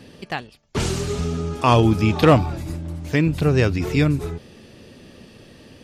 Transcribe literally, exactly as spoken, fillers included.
¿Qué tal? Auditron, centro de audición